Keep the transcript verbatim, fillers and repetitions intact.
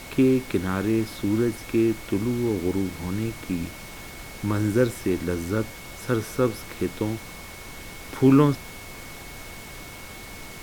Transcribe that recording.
کے کنارے سورج کے طلوع و غروب ہونے کی منظر سے لذت، سرسبز کھیتوں، پھولوں